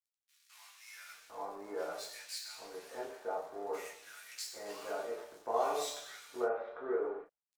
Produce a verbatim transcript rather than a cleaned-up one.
on the uh, on the tent stop board, and uh, if the bottom left screw